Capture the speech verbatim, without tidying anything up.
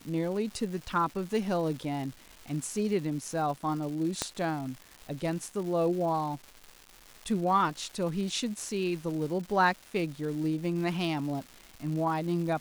nearly to the top of the hill again and seated himself on a loose stone against the low wall to watch till he should see the little black figure leaving the hamlet and winding up